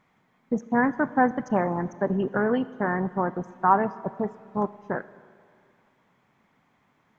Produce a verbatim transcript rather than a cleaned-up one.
His parents were Presbyterians, but he early turned toward the Scottish Episcopal Church.